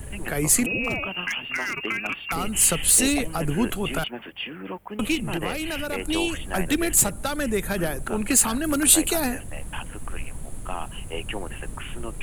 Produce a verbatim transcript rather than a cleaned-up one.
कैसी डांस सबसे अद्भुत होता है, क्योंकि डिवाइन अगर अपनी अल्टीमेट सत्ता में देखा जाए तो उनके सामने मनुष्य क्या है।